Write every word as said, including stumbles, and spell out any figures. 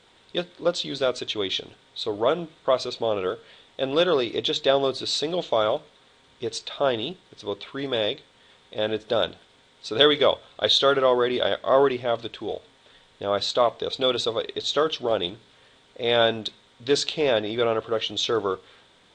Let's use that situation. So run process monitor, and literally it just downloads a single file. It's tiny, it's about three meg, and it's done. So there we go. I started already, I already have the tool. Now I stop this. Notice if I, it starts running, and this can, even on a production server,